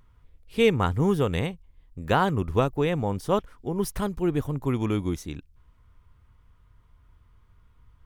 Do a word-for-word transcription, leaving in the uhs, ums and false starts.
সেই মানুহজনে গা নোধোৱাকৈয়ে মঞ্চত অনুষ্ঠান পৰিৱেশন কৰিবলৈ গৈছিল।